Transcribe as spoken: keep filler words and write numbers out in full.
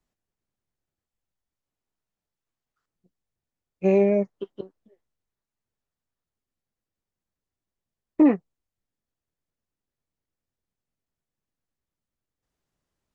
へえ、素敵。うん。